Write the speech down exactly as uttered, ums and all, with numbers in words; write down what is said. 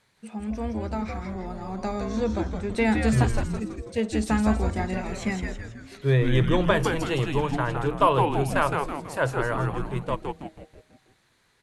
从中国到韩国，然后到日本，就这样，这三这这三个国家这条线。对，也不用办签证，也不用啥，你就到了你就下下船，然后你就可以到。